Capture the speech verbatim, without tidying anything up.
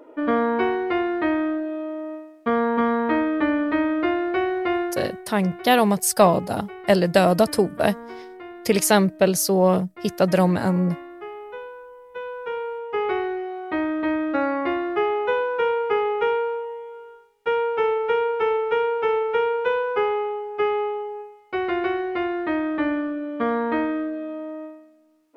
Tankar om att skada eller döda Tove. Till exempel så hittade de en